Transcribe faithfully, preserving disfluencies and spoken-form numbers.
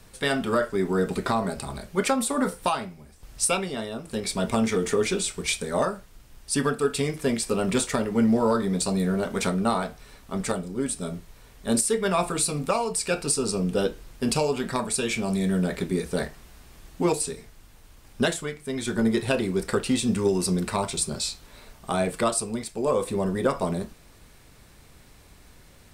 Spam directly were able to comment on it, which I'm sort of fine with. SemiIM thinks my puns are atrocious, which they are. Seaburn thirteen thinks that I'm just trying to win more arguments on the internet, which I'm not. I'm trying to lose them. And Sigmund offers some valid skepticism that intelligent conversation on the internet could be a thing. We'll see. Next week, things are going to get heady with Cartesian dualism in consciousness. I've got some links below if you want to read up on it.